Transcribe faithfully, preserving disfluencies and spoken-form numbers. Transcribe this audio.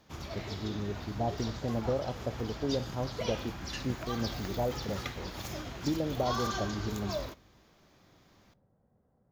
Si dating senador at kasalukuyang House Deputy Speaker na si Ral Crespo bilang bagong kalihim ng